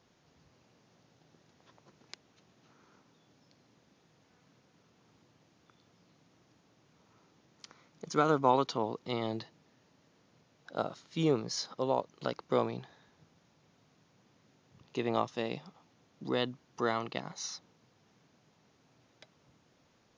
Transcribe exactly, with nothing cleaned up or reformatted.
It's rather volatile and uh, fumes a lot like bromine, giving off a red-brown gas.